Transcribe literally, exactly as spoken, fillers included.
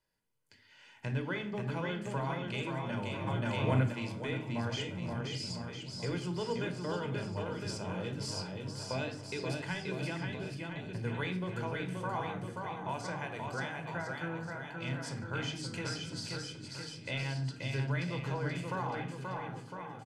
And the rainbow-colored frog gave Noah one of these big marshmallows. It was a little bit burned on one of the sides, but it was kind of yummy. And the rainbow-colored frog also had a graham cracker and some Hershey's Kisses. And the rainbow-colored frog